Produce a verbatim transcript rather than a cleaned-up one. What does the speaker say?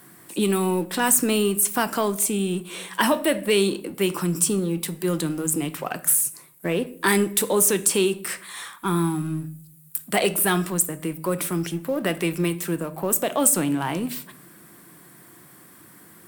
you know, classmates, faculty. I hope that they they continue to build on those networks, right? And to also take um, the examples that they've got from people that they've met through the course, but also in life.